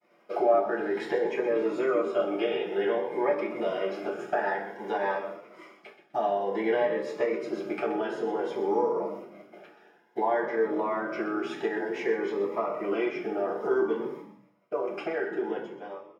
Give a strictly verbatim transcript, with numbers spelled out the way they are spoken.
Cooperative extension is a zero-sum game. They don't recognize the fact that uh, the United States has become less and less rural. Larger and larger shares of the population are urban, don't care too much about